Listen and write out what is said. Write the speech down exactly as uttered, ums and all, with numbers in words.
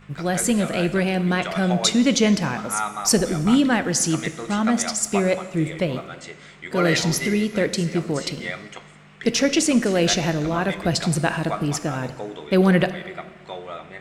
blessing of Abraham might come to the Gentiles, so that we might receive the promised Spirit through faith. Galatians three, thirteen through fourteen. The churches in Galatia had a lot of questions about how to please God. They wanted to